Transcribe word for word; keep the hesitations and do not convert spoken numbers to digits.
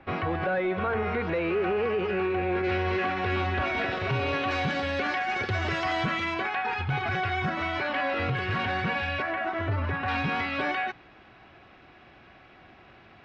खुदाई मंग ले